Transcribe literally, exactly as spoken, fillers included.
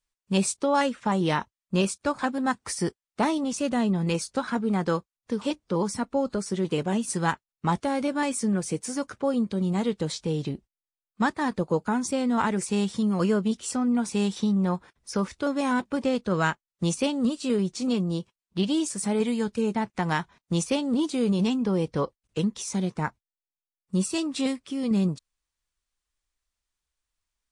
ネスト Wi-Fi やネストハブ Max、だいに世代のネストハブなど、トゥヘッドをサポートするデバイスは、マターデバイスの接続ポイントになるとしている。マターと互換性のある製品及び既存の製品のソフトウェアアップデートは、にせんにじゅういちねんにリリースされる予定だったが、にせんにじゅうにねんどへと延期された。にせんじゅうきゅうねん